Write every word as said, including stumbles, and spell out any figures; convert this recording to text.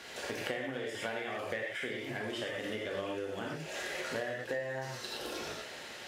The camera is running out of battery. I wish I can make a longer one, but uh,